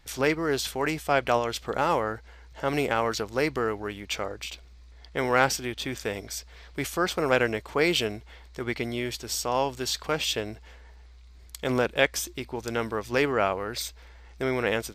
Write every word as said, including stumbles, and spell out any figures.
If labor is forty-five dollars per hour, how many hours of labor were you charged? And we're asked to do two things. We first want to write an equation that we can use to solve this question and let x equal the number of labor hours. Then we want to answer